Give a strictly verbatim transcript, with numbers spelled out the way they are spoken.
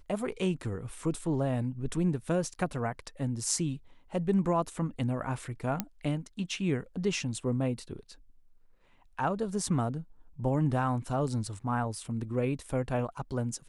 Every acre of fruitful land between the first cataract and the sea had been brought from Inner Africa, and each year additions were made to it. Out of this mud, borne down thousands of miles from the great fertile uplands of